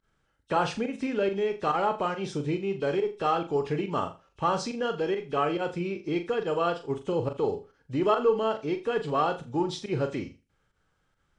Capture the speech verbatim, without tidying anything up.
કાશ્મીરથી લઈને કાળા પાણી સુધીની દરેક કાલ કોઠડીમાં ફાંસીના દરેક ગાળિયાથી એક જ અવાજ ઉઠતો હતો, દિવાલોમાં એક જ વાત ગૂંજતી હતી.